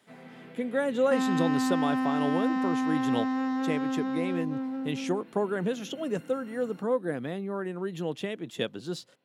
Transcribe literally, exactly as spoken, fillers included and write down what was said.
Congratulations on the semifinal win, first regional championship game in, in short program history. It's only the third year of the program, man. You're already in a regional championship. Is this